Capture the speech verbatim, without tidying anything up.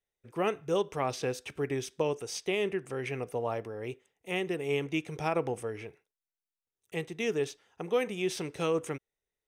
Grunt build process to produce both a standard version of the library and an A M D compatible version. And to do this, I'm going to use some code from